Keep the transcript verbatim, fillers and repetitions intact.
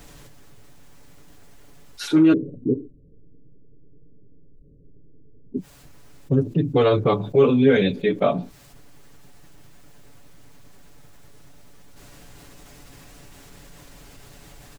人によって、これ結構なんか心強いねっていうか、